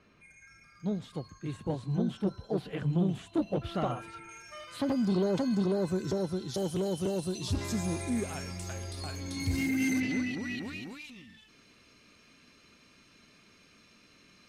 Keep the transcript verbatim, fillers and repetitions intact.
Non-stop is pas non-stop als er non-stop op staat. Zonder loven, zonder loven, zonder loven, loven, loven, zoek ze voor u uit. uit, uit.